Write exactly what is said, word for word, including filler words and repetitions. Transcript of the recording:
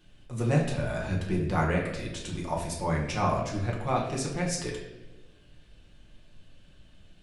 The letter had been directed to the office boy in charge, who had quietly suppressed it.